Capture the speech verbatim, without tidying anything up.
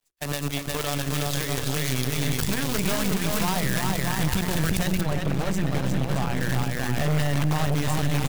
and then being put on administrative leave, clearly going to be fired, and people pretending like he wasn't going to be fired, and then obviously